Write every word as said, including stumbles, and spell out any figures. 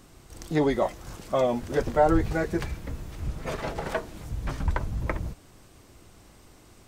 Here we go. Um, we got the battery connected.